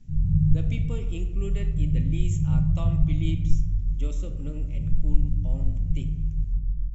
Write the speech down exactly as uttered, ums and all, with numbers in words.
The people included in the list are Tom Phillips, Joseph Ng and Khoo Oon Teik.